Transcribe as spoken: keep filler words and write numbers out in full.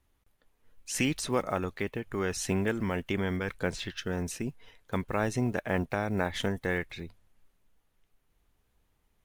Seats were allocated to a single multi-member constituency comprising the entire National Territory.